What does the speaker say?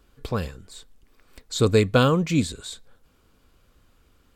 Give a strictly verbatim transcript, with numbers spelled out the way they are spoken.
plans. So they bound Jesus.